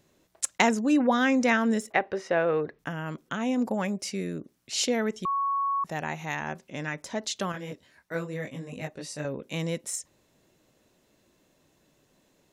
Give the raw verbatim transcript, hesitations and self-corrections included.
As we wind down this episode, um, I am going to share with you that I have, and I touched on it earlier in the episode, and it's